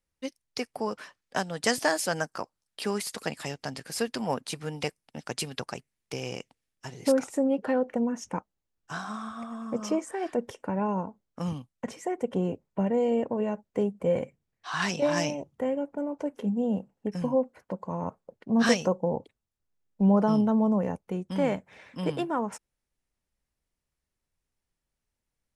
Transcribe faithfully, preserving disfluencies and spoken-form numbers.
それってこう、あの、ジャズダンスはなんか教室とかに通ったんですか？それとも自分でなんかジムとか行って、あれです教か？室に通ってました。で小あさい時から、あー、うん。あ小さい時バレエをやっていて、はいはい。で、大学の時にヒッうん。プホップとか、もうちょはい。っとこう、モダンうん。なものをやっていうん。て、で、うん。今は